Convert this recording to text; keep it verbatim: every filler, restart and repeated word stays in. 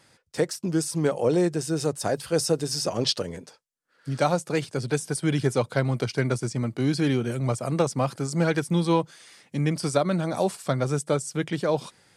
Texten wissen wir alle, das ist ein Zeitfresser, das ist anstrengend. Da hast recht, also das, das würde ich jetzt auch keinem unterstellen, dass das jemand böswillig oder irgendwas anderes macht. Das ist mir halt jetzt nur so in dem Zusammenhang aufgefallen, dass es das wirklich auch